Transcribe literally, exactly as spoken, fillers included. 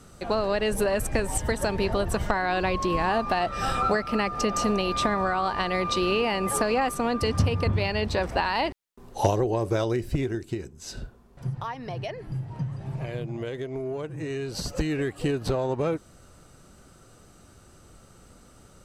Well, what is this? Because for some people it's a far out idea, but we're connected to nature and we're all energy, and so yeah, someone did take advantage of that. Ottawa Valley Theatre Kids. I'm Megan. And Megan, what is Theatre Kids all about?